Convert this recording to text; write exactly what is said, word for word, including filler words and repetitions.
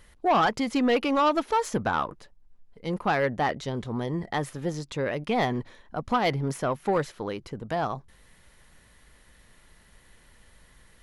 "What is he making all the fuss about?" inquired that gentleman, as the visitor again applied himself forcefully to the bell.